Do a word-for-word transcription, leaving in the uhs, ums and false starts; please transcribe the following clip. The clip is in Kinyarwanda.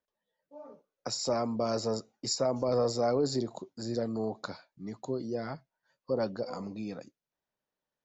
Isambaza zawe ziranuka, niko yahoraga ambwira.